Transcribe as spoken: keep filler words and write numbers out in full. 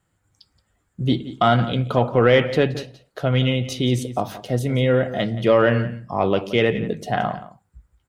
The unincorporated communities of Casimir and Jordan are located in the town.